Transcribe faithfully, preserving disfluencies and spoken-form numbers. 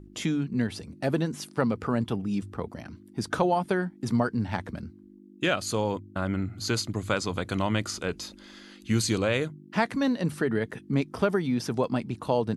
to Nursing, Evidence from a Parental Leave Program. His co-author is Martin Hackman. Yeah, so I'm an assistant professor of economics at U C L A. Hackman and Friedrich make clever use of what might be called an